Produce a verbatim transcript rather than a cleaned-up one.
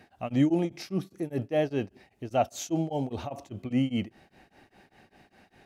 And the only truth in a desert is that someone will have to bleed.